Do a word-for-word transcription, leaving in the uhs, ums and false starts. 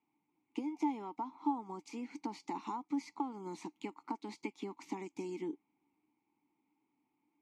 現在はバッハをモチーフとしたハープシコードの作曲家として記憶されている。